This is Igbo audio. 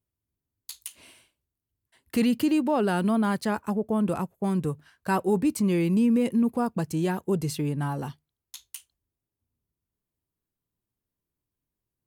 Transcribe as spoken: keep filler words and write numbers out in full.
Kirikiri bọọlụ anọ na-acha akwụkwọ ndụ akwụkwọ ndụ ka Obi tinyere n'ime nnukwu akpati ya o desịrị n'ala.